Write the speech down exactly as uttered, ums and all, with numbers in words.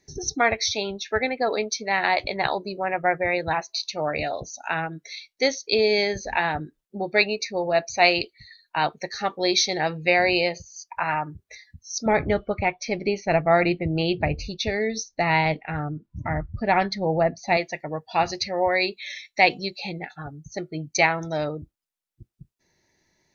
The Smart Exchange, we're going to go into that, and that will be one of our very last tutorials. Um, this is, um, will bring you to a website uh, with a compilation of various um, Smart Notebook activities that have already been made by teachers that um, are put onto a website. It's like a repository that you can um, simply download.